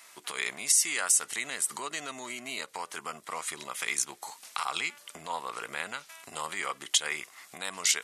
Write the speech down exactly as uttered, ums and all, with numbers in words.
U toj emisiji, a sa trinaest godina mu i nije potreban profil na Facebooku, ali nova vremena, novi običaji, ne može